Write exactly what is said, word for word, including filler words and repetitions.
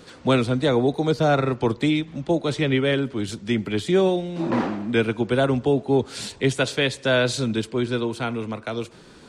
Bueno, Santiago, vou comezar por ti un pouco así a nivel pois, de impresión, de recuperar un pouco estas festas despois de dous anos marcados